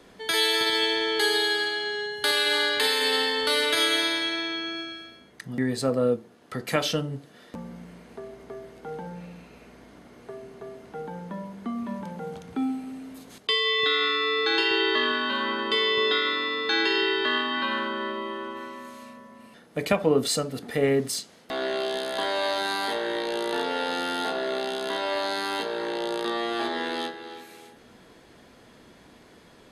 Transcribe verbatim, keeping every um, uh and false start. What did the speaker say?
Here is other percussion. A couple of synth pads.